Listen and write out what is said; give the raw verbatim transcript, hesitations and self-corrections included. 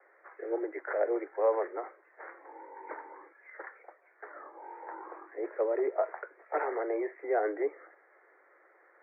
nko mu gikari uri kuhabona ikaba ari amanegisi yandi